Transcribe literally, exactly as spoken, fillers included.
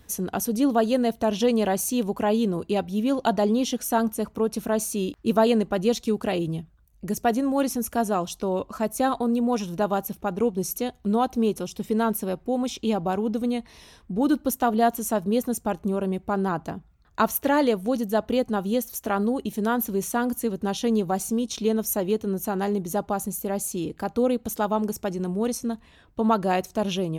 осудил военное вторжение России в Украину и объявил о дальнейших санкциях против России и военной поддержке Украине. Господин Моррисон сказал, что хотя он не может вдаваться в подробности, но отметил, что финансовая помощь и оборудование будут поставляться совместно с партнерами по НАТО. Австралия вводит запрет на въезд в страну и финансовые санкции в отношении восьми членов Совета национальной безопасности России, которые, по словам господина Моррисона, помогают вторжению.